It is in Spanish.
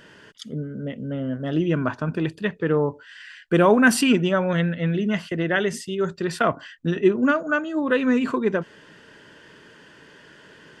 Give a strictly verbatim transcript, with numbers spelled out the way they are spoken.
me, me, me alivian bastante el estrés, pero, pero aún así, digamos, en, en líneas generales sigo estresado. Una, un amigo por ahí me dijo que